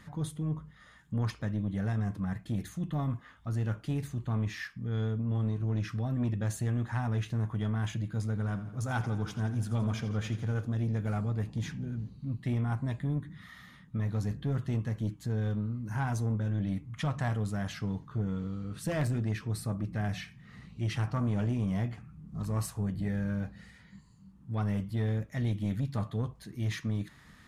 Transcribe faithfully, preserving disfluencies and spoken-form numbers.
találkoztunk, most pedig ugye lement már két futam, azért a két futam is Moniról is van mit beszélnünk, hála Istennek, hogy a második az legalább az átlagosnál izgalmasabbra sikeredett, mert így legalább ad egy kis témát nekünk, meg azért történtek itt házon belüli csatározások, szerződés hosszabbítás, és hát ami a lényeg, az az, hogy van egy eléggé vitatott, és még